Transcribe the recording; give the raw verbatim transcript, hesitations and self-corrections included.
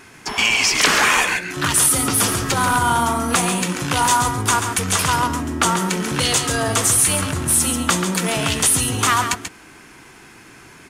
Easy riding. I sense a falling ball, pop the car, on the liberty, crazy how.